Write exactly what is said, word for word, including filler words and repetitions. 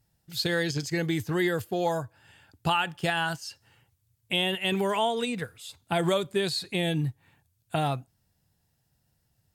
series. It's going to be three or four podcasts, and and we're all leaders. I wrote this in uh,